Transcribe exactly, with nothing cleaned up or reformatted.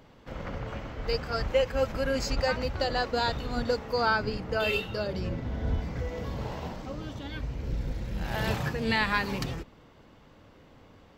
देखो देखो गुरु शिखर नि तलब हाथीमा लोकको आवी दौडी दौडी खुन्ना हाल्ने